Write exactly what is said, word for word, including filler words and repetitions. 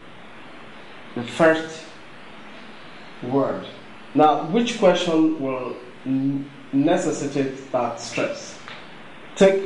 the first word. Now, which question will necessitate that stress? Take